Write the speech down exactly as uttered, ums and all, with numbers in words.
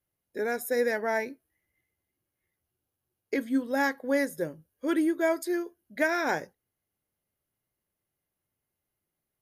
Did I say that right? If you lack wisdom, who do you go to? God.